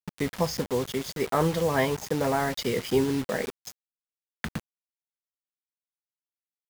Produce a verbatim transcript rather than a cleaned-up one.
be possible due to the underlying similarity of human brains.